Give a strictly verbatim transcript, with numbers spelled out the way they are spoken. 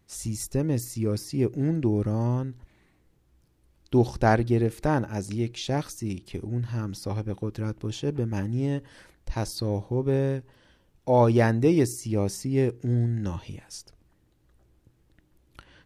سیستم سیاسی اون دوران دختر گرفتن از یک شخصی که اون هم صاحب قدرت باشه به معنی تصاحب آینده سیاسی اون ناحیه است.